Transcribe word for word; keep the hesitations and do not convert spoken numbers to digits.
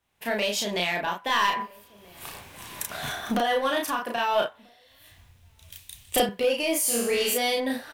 information there about that. But I want to talk about the biggest reason